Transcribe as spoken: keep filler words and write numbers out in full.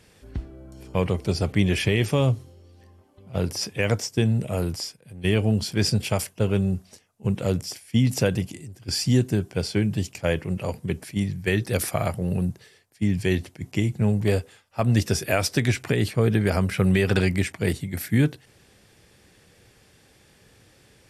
Frau Doktor Sabine Schäfer als Ärztin, als Ernährungswissenschaftlerin und als vielseitig interessierte Persönlichkeit und auch mit viel Welterfahrung und viel Weltbegegnung. Wir haben nicht das erste Gespräch heute, wir haben schon mehrere Gespräche geführt.